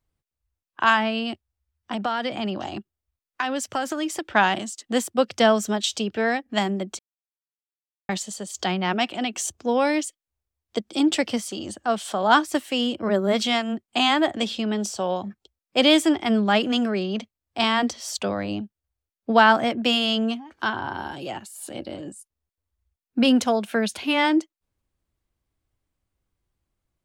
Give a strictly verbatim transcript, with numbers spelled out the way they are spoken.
I I bought it anyway. I was pleasantly surprised. This book delves much deeper than the narcissist dynamic and explores the intricacies of philosophy, religion, and the human soul. It is an enlightening read and story, while it being, uh, yes, it is, being told firsthand